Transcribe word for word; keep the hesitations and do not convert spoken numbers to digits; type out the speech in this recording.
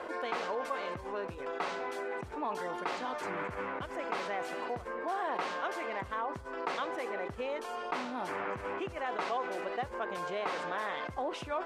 thing over and over again. Come on, girlfriend, talk to me. I'm taking his ass to court. What? I'm taking a house. I'm taking a kid. Uh-huh. He could have the Volvo, but that fucking Jag is mine. Oh, sure.